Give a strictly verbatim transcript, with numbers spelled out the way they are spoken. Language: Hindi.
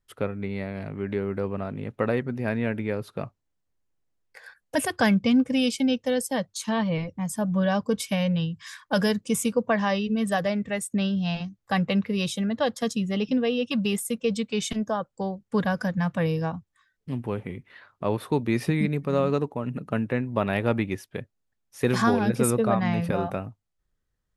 करनी है, वीडियो वीडियो बनानी है, पढ़ाई पे ध्यान ही हट गया उसका। मतलब कंटेंट क्रिएशन एक तरह से अच्छा है, ऐसा बुरा कुछ है नहीं। अगर किसी को पढ़ाई में ज्यादा इंटरेस्ट नहीं है, कंटेंट क्रिएशन में तो अच्छा चीज है, लेकिन वही है कि बेसिक एजुकेशन तो आपको पूरा करना पड़ेगा। वही, अब उसको बेसिक ही नहीं पता हम्म। होगा तो कंटेंट बनाएगा भी किस पे? सिर्फ हाँ, बोलने से किस तो पे काम नहीं बनाएगा। चलता।